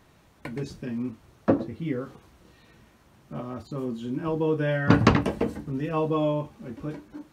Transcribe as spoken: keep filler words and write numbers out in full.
this thing to here. Uh, so there's an elbow there. From the elbow, I put